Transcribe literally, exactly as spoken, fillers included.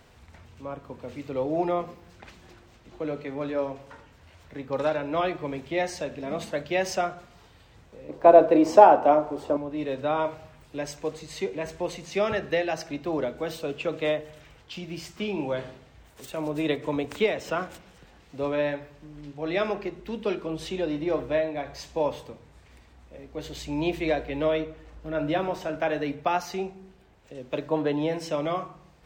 Marco capitolo uno, quello che voglio ricordare a noi come Chiesa è che la nostra Chiesa è caratterizzata, possiamo dire, dall'esposizione della Scrittura. Questo è ciò che ci distingue, possiamo dire, come Chiesa, dove vogliamo che tutto il consiglio di Dio venga esposto. Eh, questo significa che noi non andiamo a saltare dei passi eh, per convenienza o no,